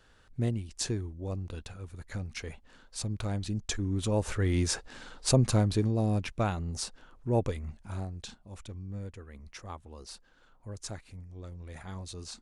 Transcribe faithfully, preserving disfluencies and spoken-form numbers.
Many, too, wandered over the country, sometimes in twos or threes, sometimes in large bands, robbing and often murdering travellers or attacking lonely houses.